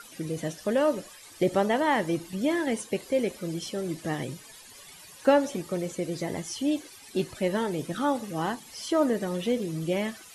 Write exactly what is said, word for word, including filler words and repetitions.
Pour les astrologues, les Pandavas avaient bien respecté les conditions du pari. Comme s'ils connaissaient déjà la suite, ils prévinrent les grands rois sur le danger d'une guerre